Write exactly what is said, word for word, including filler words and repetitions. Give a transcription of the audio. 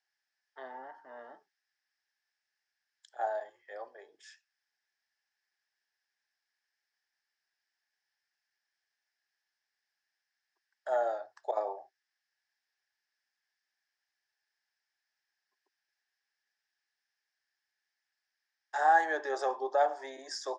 Uhum. Ai, realmente. Hã, qual? Ai, meu Deus, é o do Davi,